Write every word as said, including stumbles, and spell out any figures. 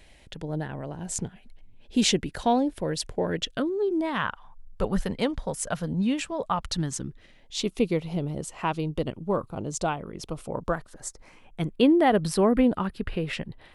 an hour last night. He should be calling for his porridge only now. But with an impulse of unusual optimism, she figured him as having been at work on his diaries before breakfast, and in that absorbing occupation